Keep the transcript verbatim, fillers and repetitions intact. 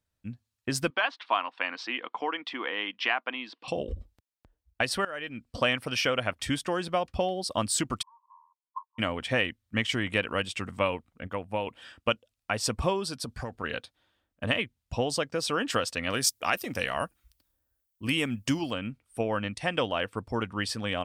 is the best Final Fantasy according to a Japanese poll. I swear I didn't plan for the show to have two stories about polls on Super T- you know, which, hey, make sure you get it registered to vote and go vote. But I suppose it's appropriate. And hey, polls like this are interesting. At least I think they are. Liam Doolin for Nintendo Life reported recently on